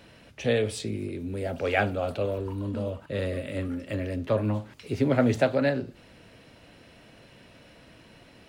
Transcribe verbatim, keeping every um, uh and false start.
chefs y muy apoyando a todo el mundo eh, en, en el entorno. Hicimos amistad con él.